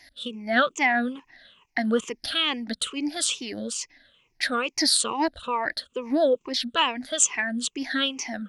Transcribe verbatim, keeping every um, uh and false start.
He knelt down and with the can between his heels tried to saw apart the rope which bound his hands behind him.